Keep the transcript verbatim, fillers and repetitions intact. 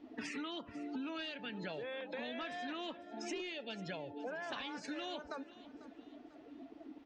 लो lawyer बन जाओ, commerce लो CA बन जाओ, साइंस लो